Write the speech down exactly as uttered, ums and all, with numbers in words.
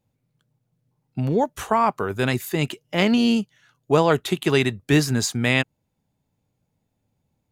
more proper than I think any well-articulated businessman